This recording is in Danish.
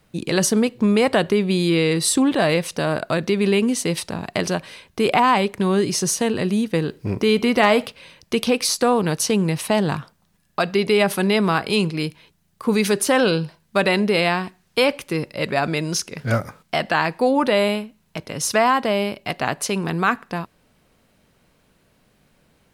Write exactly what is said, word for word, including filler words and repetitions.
eller som ikke mætter det, vi øh, sulter efter, og det, vi længes efter. Altså, det er ikke noget i sig selv alligevel. Mm. Det er det, der ikke, det kan ikke stå, når tingene falder. Og det er det, jeg fornemmer egentlig. Kunne vi fortælle, hvordan det er ægte at være menneske? Ja. At der er gode dage, at der er svære dage, at der er ting, man magter.